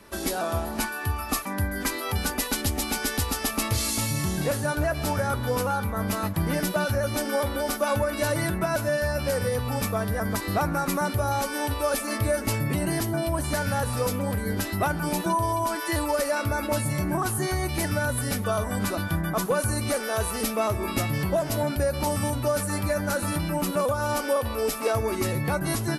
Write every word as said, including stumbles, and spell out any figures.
Llame pura cola mama, imbade dungo mumba wanja imbade dere kumbanyama. Bamama babumbo sige biri musya nasyo muri. Bandu bunji woyama musi musiki nazimba rumba. Abozike nazimba rumba. Omumbe kuvumbo sige nazimuno wamo mufya woye. Kaditi